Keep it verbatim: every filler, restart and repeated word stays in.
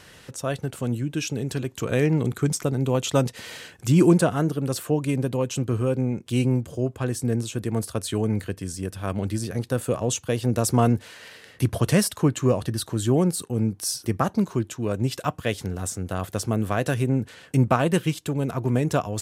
Bezeichnet von jüdischen Intellektuellen und Künstlern in Deutschland, die unter anderem das Vorgehen der deutschen Behörden gegen pro-palästinensische Demonstrationen kritisiert haben und die sich eigentlich dafür aussprechen, dass man die Protestkultur, auch die Diskussions- und Debattenkultur nicht abbrechen lassen darf, dass man weiterhin in beide Richtungen Argumente aus